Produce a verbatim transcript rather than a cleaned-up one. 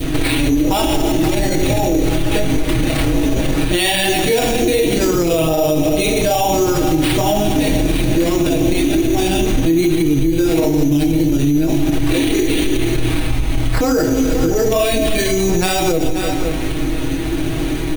hot and very cold. And if you have to get your uh, eighty dollar installment payment, if you're on that payment plan, I need you to do that. I'll remind you in my email. Third, we're going to have a